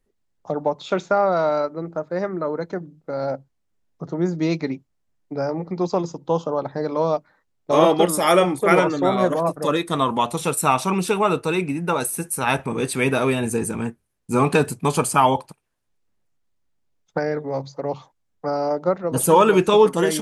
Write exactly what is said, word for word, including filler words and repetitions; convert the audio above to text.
اربعتاشر ساعة ده انت فاهم، لو راكب آه، اتوبيس بيجري ده ممكن توصل ل ستاشر ولا حاجة، اللي هو لو اه، رحت مرسى علم الأقصر فعلا وأسوان انا هيبقى رحت أقرب. الطريق كان اربعتاشر ساعه. شرم الشيخ بعد الطريق الجديد ده بقى ست ساعات، ما بقتش بعيده قوي يعني زي زمان. زمان كانت اتناشر ساعه واكتر. مش عارف بقى بصراحة، فجرب بس هو أشوف اللي بقى الصيف بيطول طريق الجاي.